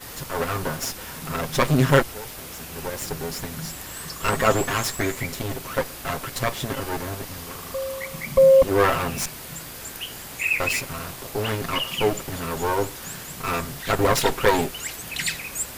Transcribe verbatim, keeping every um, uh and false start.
around us. Uh, checking out our forces and the rest of those things. Uh, God, we ask for your continued pr uh, protection over them and your um, us uh, pouring out hope in our world. Um, God, we also pray